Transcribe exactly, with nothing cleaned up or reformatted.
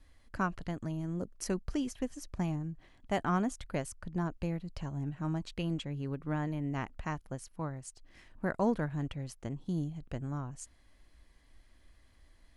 confidently, and looked so pleased with his plan that honest Chris could not bear to tell him how much danger he would run in that pathless forest where older hunters than he had been lost.